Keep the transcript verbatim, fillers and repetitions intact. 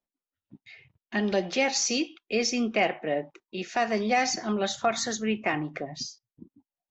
En l'exèrcit és intèrpret i fa d'enllaç amb les forces britàniques.